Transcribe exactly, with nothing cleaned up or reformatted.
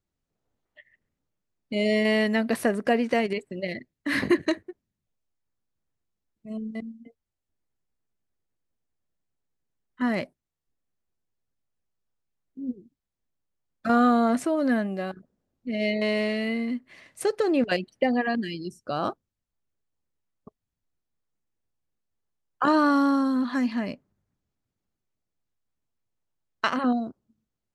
えー、なんか授かりたいですね。えーはい。うん。ああ、そうなんだ。えー、外には行きたがらないですか？ああー、はいはい。ああ、